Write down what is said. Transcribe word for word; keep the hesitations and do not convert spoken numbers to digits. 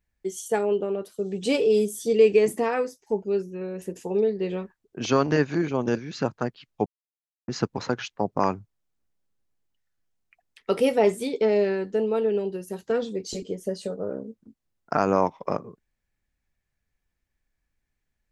Et si ça rentre dans notre budget et si les guest house proposent euh, cette formule déjà. J'en ai vu, j'en ai vu certains qui proposent, c'est pour ça que je t'en parle. Ok, vas-y, euh, donne-moi le nom de certains, je vais checker ça sur... euh, Alors, euh,